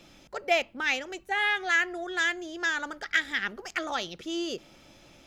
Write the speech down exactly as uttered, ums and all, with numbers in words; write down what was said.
ก็เด็กใหม่ต้องไปจ้างร้านนู้นร้านนี้มาแล้วมันก็อาหารก็ไม่อร่อยไงพี่